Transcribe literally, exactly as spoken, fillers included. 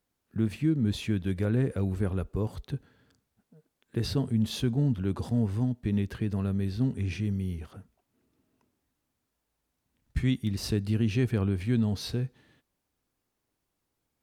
Le vieux monsieur de Galais a ouvert la porte, laissant une seconde le grand vent pénétrer dans la maison et gémir. Puis il s'est dirigé vers le vieux Nancet